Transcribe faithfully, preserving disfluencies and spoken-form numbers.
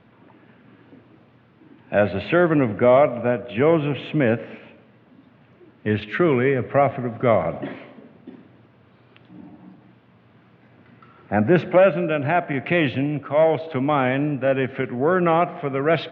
as a servant of God that Joseph Smith is truly a prophet of God. And this pleasant and happy occasion calls to mind that if it were not for the rescue